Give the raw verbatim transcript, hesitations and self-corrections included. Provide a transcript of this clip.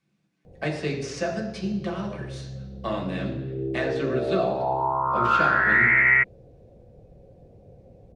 I saved seventeen dollars on them as a result of shopping